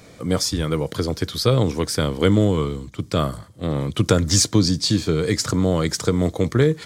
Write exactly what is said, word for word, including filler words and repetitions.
Merci hein, d'avoir présenté tout ça. Je vois que c'est un, vraiment euh, tout, un, un, tout un dispositif euh, extrêmement, extrêmement complet.